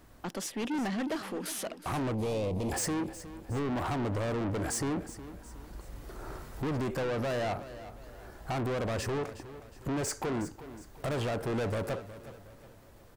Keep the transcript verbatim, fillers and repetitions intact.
التصوير لماهر دهفوس. محمد بن حسين هو محمد هارون بن حسين، ولدي توا ضايع عنده أربع شهور. الناس كل رجعت ولادها